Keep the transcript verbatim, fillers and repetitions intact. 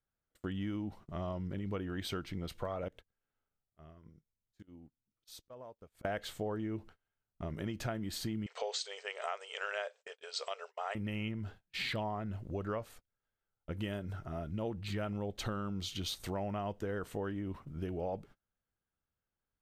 for you, um, anybody researching this product, um, to spell out the facts for you. Um, anytime you see me post anything on the internet, it is under my name, Sean Woodruff. Again, uh, no general terms just thrown out there for you. They will all